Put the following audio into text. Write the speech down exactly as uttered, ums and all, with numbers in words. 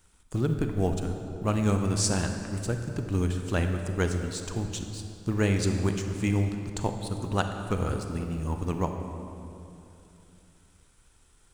The limpid water running over the sand reflected the bluish flame of the resinous torches, the rays of which revealed the tops of the black firs leaning over the rock.